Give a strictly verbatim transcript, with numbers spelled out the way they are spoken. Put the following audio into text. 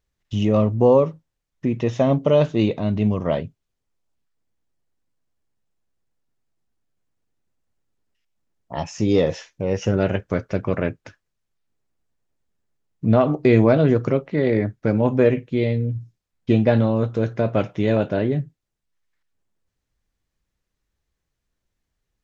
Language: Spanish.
George Borg, Pete Sampras y Andy Murray. Así es, esa es la respuesta correcta. No, y bueno, yo creo que podemos ver quién, quién ganó toda esta partida de batalla.